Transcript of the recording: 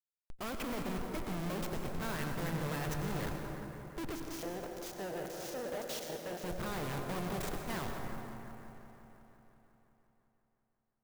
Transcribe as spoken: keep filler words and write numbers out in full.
Archer had been sick most of the time during the last year. He was papaya on this account.